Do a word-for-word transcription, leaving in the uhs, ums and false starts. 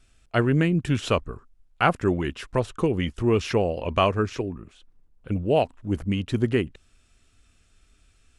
I remained to supper, after which Prascovy threw a shawl about her shoulders and walked with me to the gate.